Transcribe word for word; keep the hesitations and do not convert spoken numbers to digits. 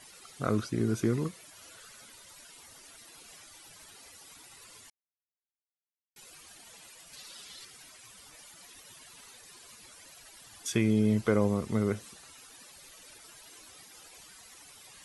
así decirlo. Sí, pero me, me-